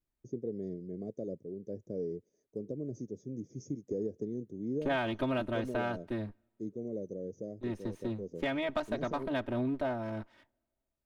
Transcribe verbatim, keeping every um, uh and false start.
Siempre me, me mata la pregunta esta de contame una situación difícil que hayas tenido en tu vida Claro, ¿y cómo la y cómo la, atravesaste? y cómo la atravesaste y Sí, sí, todas estas sí. cosas. Sí, a mí me pasa En capaz esa, con la pregunta